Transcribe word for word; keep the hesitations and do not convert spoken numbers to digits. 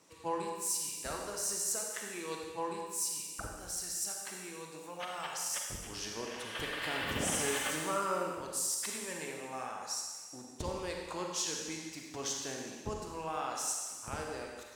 Policii, dal da se sakrije od policiji, dal da se sakrije od vlasti. U životu tekam se zvan od skrivene vlasti. U tome ko će biti pošteni pod vlasti. Hajde,